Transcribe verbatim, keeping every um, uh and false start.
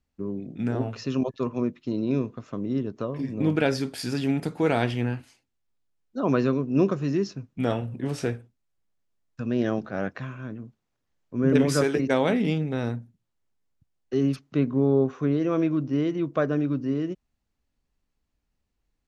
No ou que Não. seja um motorhome pequenininho com a família e tal, No não. Brasil precisa de muita coragem, né? Não, mas eu nunca fiz isso? Não. E você? Também não, cara. Caralho. O meu Deve irmão já ser fez. legal aí, né? Ele pegou. Foi ele, um amigo dele, e o pai do amigo dele.